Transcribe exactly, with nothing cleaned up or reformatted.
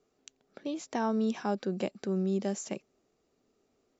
please tell me how to get to Middlesex